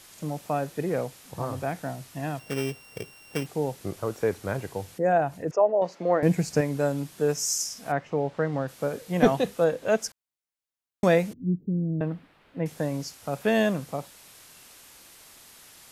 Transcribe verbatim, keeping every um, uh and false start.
Sim oh five video wow. on the background. Yeah, pretty, pretty cool. I would say it's magical. Yeah, it's almost more interesting than this actual framework, but you know, but that's anyway. You can make things puff in and puff